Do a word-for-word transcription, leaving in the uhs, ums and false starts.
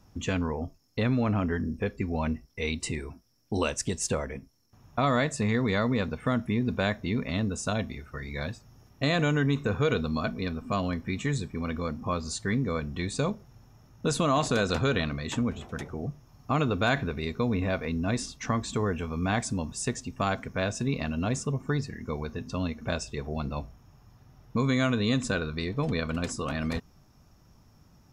General M one fifty-one A two. Let's get started. Alright, so here we are. We have the front view, the back view, and the side view for you guys. And underneath the hood of the Mutt, we have the following features. If you want to go ahead and pause the screen, go ahead and do so. This one also has a hood animation, which is pretty cool. Onto the back of the vehicle, we have a nice trunk storage of a maximum of sixty-five capacity and a nice little freezer to go with it. It's only a capacity of one though. Moving on to the inside of the vehicle, we have a nice little animation.